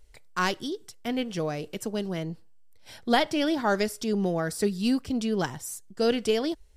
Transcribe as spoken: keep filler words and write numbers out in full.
I eat and enjoy. It's a win-win. Let Daily Harvest do more so you can do less. Go to daily